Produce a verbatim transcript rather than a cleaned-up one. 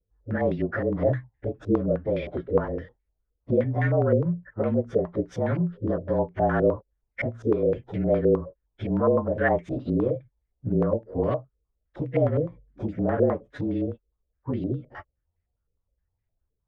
ma i Uganda pe tye maber tutwal. Pien dano weng romo cato cam labongo paro ka ce kimedo gimo marac i iye miyo kwö ki bene tic marac ki wi